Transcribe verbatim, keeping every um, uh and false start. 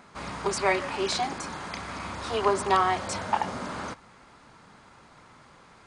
was very patient. He was not uh,